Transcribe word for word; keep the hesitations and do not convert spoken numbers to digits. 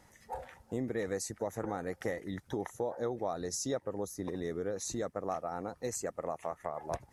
In breve si può affermare che il tuffo è uguale sia per lo stile libero, sia per la rana e sia per la farfalla.